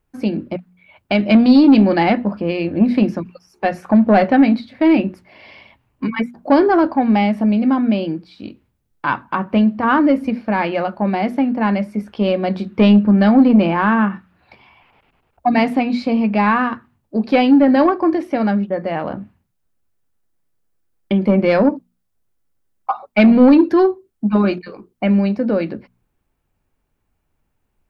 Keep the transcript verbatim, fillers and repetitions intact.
Assim, é, é, é mínimo, né? Porque, enfim, são duas espécies completamente diferentes. Mas quando ela começa minimamente a, a tentar decifrar e ela começa a entrar nesse esquema de tempo não linear, começa a enxergar o que ainda não aconteceu na vida dela, entendeu? É muito doido, é muito doido.